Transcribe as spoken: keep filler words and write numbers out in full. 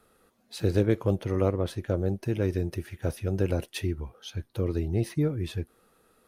Se debe controlar básicamente la identificación del archivo, sector de inicio y sector